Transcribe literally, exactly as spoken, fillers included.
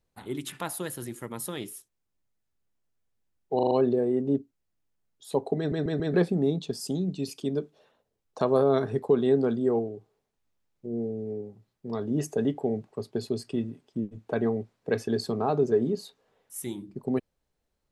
Ele te passou essas informações? Olha, ele só comentou brevemente, assim, disse que ainda estava recolhendo ali o, o- uma lista ali com, com as pessoas que, que estariam pré-selecionadas, é isso? Sim. Que como